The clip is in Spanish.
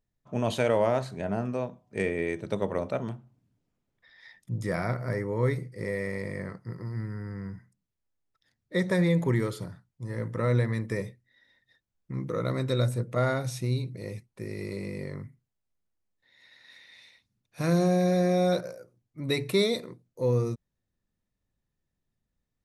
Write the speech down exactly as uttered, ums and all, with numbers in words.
Uno cero vas ganando. Eh, te toca preguntarme. Ya, ahí voy. Eh, mm, esta es bien curiosa. Eh, probablemente, mm, probablemente la sepas, sí. Este, ah, ¿de qué o